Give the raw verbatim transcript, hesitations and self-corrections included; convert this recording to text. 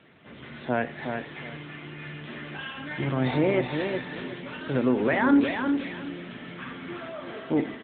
Right, right. What do I hate? There's a little round. Oh.